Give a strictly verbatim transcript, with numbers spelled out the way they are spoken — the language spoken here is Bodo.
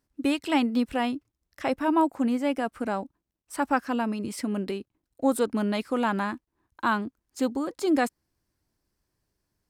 बे क्लाइन्टनिफ्राय खायफा मावख'नि जायगाफोराव साफा खालामैनि सोमोन्दै अजद मोन्नायखौ लाना आं जोबोद जिंगा